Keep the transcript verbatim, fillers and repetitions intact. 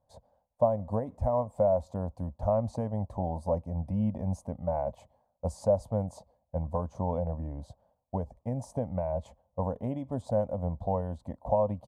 Find great talent faster through time-saving tools like Indeed Instant Match, assessments, and virtual interviews. With Instant Match, over eighty percent of employers get quality